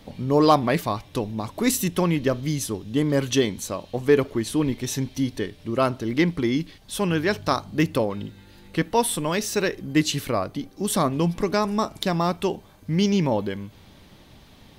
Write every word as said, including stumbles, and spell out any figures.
non l'ha mai fatto, ma questi toni di avviso di emergenza, ovvero quei suoni che sentite durante il gameplay, sono in realtà dei toni che possono essere decifrati usando un programma chiamato Minimodem.